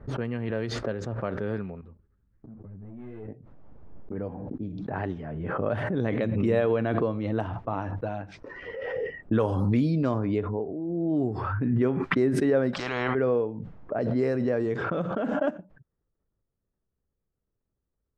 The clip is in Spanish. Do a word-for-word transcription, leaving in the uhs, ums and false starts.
Sueños ir a visitar esas partes del mundo. Aparte que, bro, Italia, viejo. La cantidad de buena comida, las pastas, los vinos, viejo. Uh, yo pienso ya me quiero ir, pero ayer ya, viejo.